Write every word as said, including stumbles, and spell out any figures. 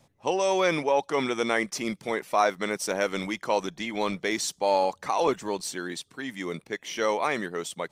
Hello and welcome to the nineteen point five Minutes of Heaven we call the D one Baseball College World Series preview and pick show. I am your host, Mike